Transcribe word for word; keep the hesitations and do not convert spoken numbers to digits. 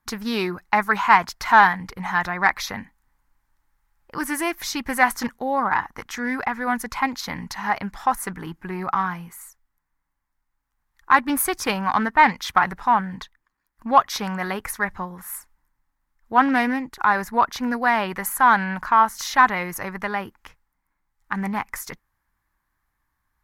to view every head turned in her direction. It was as if she possessed an aura that drew everyone's attention to her impossibly blue eyes. I'd been sitting on the bench by the pond, watching the lake's ripples. One moment I was watching the way the sun cast shadows over the lake, and the next